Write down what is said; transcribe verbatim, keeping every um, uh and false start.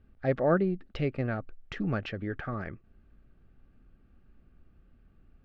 I've already taken up too much of your time.